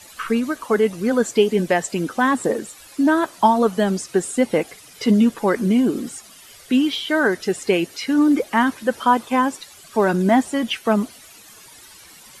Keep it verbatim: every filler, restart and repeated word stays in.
pre-recorded real estate investing classes, not all of them specific to Newport News. Be sure to stay tuned after the podcast for a message from